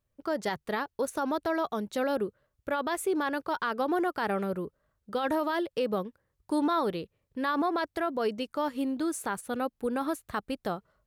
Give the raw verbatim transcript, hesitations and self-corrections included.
ଙ୍କ ଯାତ୍ରା ଓ ସମତଳ ଅଞ୍ଚଳରୁ ପ୍ରବାସୀମାନଙ୍କ ଆଗମନ କାରଣରୁ ଗଢ଼ୱାଲ ଏବଂ କୁମାଓଁରେ ନାମମାତ୍ର ବୈଦିକ ହିନ୍ଦୁ ଶାସନ ପୁନଃସ୍ଥାପିତ